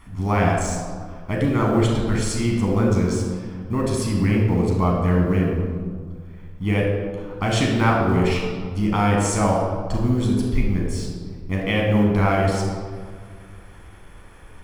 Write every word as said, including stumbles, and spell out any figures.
Glass. I do not wish to perceive the lenses, nor to see rainbows above their rim. Yet, I should not wish the eye itself to lose its pigments, and add no dyes